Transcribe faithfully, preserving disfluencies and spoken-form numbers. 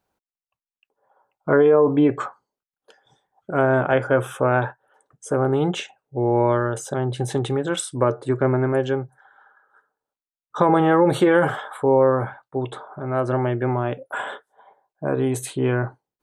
real big. Uh, I have uh, seven inch or seventeen centimeters, but you can imagine how many room here for put another maybe my wrist here.